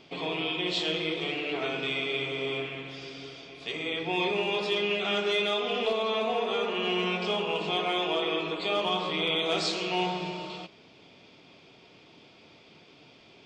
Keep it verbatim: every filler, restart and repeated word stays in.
كل شيء عليم في بيوت أذن الله أن ترفع ويذكر فيها اسمه